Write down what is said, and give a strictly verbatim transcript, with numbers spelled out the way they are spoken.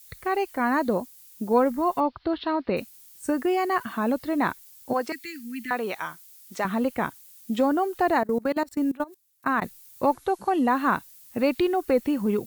ᱮᱴᱠᱟᱨᱮ ᱠᱟᱬᱟ ᱫᱚ ᱜᱚᱨᱵᱷᱚ ᱚᱠᱛᱚ ᱥᱟᱣᱛᱮ ᱥᱟᱹᱜᱟᱹᱭᱟᱱᱟᱜ ᱦᱟᱞᱚᱛ ᱨᱮᱱᱟᱜ ᱚᱡᱮᱛᱮ ᱦᱩᱭ ᱫᱟᱲᱮᱭᱟᱜᱼᱟ, ᱡᱟᱦᱟᱸᱞᱮᱠᱟ ᱡᱚᱱᱚᱢ ᱛᱟᱨᱟ ᱨᱩᱵᱮᱞᱟ ᱥᱤᱱᱰᱨᱳᱢ ᱟᱨ ᱚᱠᱛᱚ ᱠᱷᱚᱱ ᱞᱟᱦᱟ ᱨᱮᱴᱤᱱᱳᱯᱮᱛᱷᱤ ᱦᱩᱭᱩᱜ